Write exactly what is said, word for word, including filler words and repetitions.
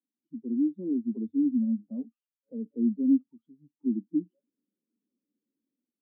Supervisa les operacions de balancs d'aus, caracteritzant els processos productius